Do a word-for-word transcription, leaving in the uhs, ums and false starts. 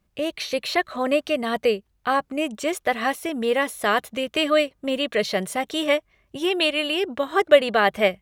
एक शिक्षक होने के नाते, आपने जिस तरह से मेरा साथ देते हुए मेरी प्रशंसा की है, ये मेरे लिए बहुत बड़ी बात है।